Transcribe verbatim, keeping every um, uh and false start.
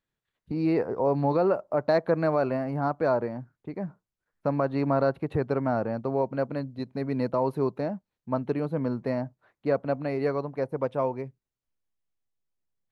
कि ये और मुगल अटैक करने वाले हैं, यहाँ पे आ रहे हैं, ठीक है, संभाजी महाराज के क्षेत्र में आ रहे हैं। तो वो अपने अपने जितने भी नेताओं से होते हैं, मंत्रियों से मिलते हैं कि अपने अपने एरिया को तुम कैसे बचाओगे।